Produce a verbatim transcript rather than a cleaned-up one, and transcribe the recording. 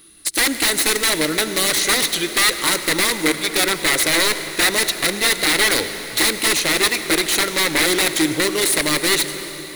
સ્તન કેન્સરના વર્ણનમાં શ્રેષ્ઠ રીતે આ તમામ વર્ગીકરણ પાસાઓ તેમજ અન્ય તારણો જેમ કે શારીરિક પરીક્ષણમાં મળેલા ચિહ્નોનો સમાવેશ